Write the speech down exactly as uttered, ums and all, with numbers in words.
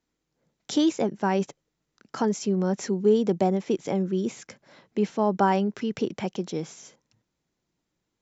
case advised consumers to weigh the benefits and risks before buying prepaid packages